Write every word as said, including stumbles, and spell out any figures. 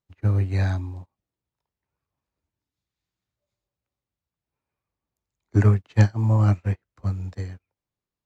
gioiamo, lo llamo a responder.